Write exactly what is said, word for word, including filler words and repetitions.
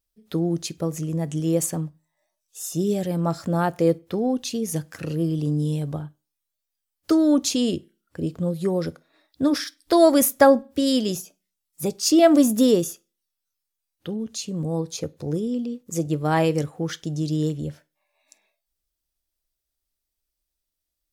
Тучи ползли над лесом. Серые мохнатые тучи закрыли небо. «Тучи!» — крикнул ежик. «Ну что вы столпились? Зачем вы здесь?» Тучи молча плыли, задевая верхушки деревьев.